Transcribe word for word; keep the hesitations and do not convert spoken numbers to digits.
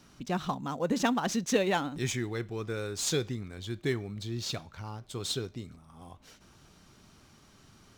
比较好吗？我的想法是这样。也许微博的设定呢，是对我们这些小咖做设定了啊。